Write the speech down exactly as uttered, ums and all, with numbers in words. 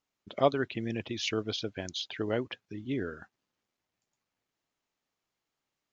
and other community service events throughout the year.